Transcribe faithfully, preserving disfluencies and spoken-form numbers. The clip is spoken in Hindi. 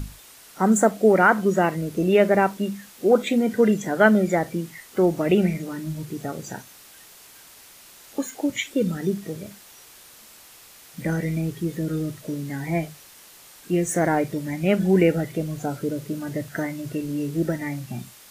हम सबको रात गुजारने के लिए अगर आपकी ओरछी में थोड़ी जगह मिल जाती तो बड़ी मेहरबानी होती ताऊ साहब। उस कोठरी के मालिक बोले, डरने की जरूरत कोई ना है, ये सराय तो मैंने भूले भटके मुसाफिरों की मदद करने के लिए ही बनाई है।